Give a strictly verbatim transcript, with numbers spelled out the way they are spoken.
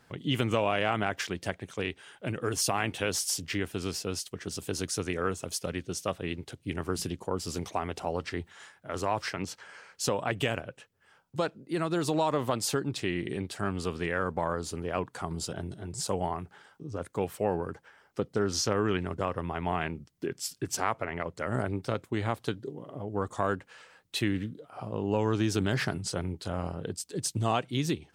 Even though I am actually technically an earth scientist, a geophysicist, which is the physics of the earth. I've studied this stuff. I even took university courses in climatology as options. So I get it. But, you know, there's a lot of uncertainty in terms of the error bars and the outcomes and, and so on that go forward. But there's uh, really no doubt in my mind it's it's happening out there, and that we have to uh, work hard to uh, lower these emissions. And uh, it's it's not easy.